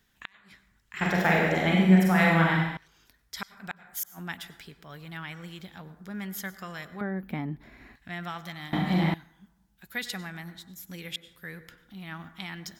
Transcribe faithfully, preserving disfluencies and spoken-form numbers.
I have to fight with it. And I think that's why I want to talk about it so much with people. You know, I lead a women's circle at work, and I'm involved in a, in a, a Christian women's leadership group, you know, and